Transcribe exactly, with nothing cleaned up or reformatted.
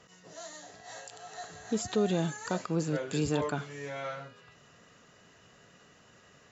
история как вызвать призрака